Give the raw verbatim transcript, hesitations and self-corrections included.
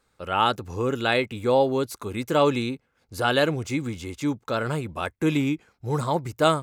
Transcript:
रातभर लायट यो वच करीत रावली जाल्यार म्हजीं विजेचीं उपकरणां इबाडटलीं म्हूण हांव भितां.